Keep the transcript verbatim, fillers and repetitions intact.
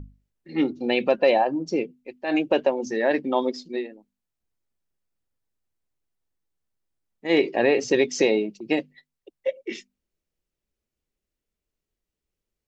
नहीं पता यार, मुझे इतना नहीं पता मुझे यार, इकोनॉमिक्स में है ना। ए, अरे सिविक्स से है ये, ठीक है।